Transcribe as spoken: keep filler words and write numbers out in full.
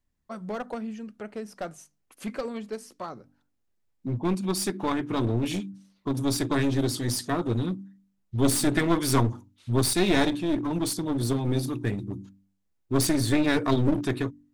Vai, bora correr junto pra aquela escada. Fica longe dessa espada. Enquanto você corre para longe, enquanto você corre em direção à escada, né? Você tem uma visão. Você e Eric, ambos têm uma visão ao mesmo tempo. Vocês veem a, a luta que